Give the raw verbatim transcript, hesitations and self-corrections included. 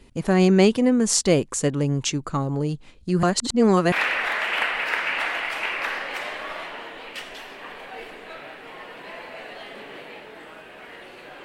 If I am making a mistake, said Ling Chu calmly, you have to deal with it.